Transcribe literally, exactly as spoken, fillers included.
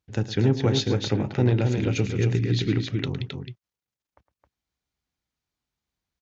L'alimentazione può essere trovata nella filosofia degli sviluppatori.